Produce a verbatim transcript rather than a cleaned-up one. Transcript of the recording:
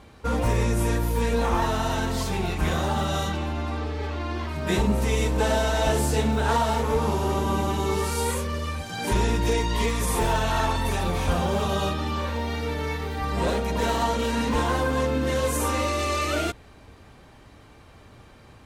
بنتي باسم عروس تدق ساعة الحب واقدرنا